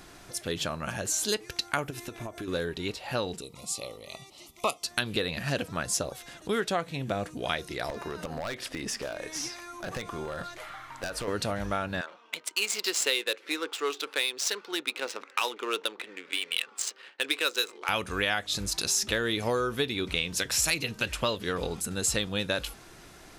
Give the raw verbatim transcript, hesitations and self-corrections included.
Let's Play genre has slipped out of the popularity it held in this area. But I'm getting ahead of myself. We were talking about why the algorithm liked these guys. I think we were. That's what we're talking about now. It's easy to say that Felix rose to fame simply because of algorithm convenience, and because his loud reactions to scary horror video games excited the twelve-year-olds in the same way that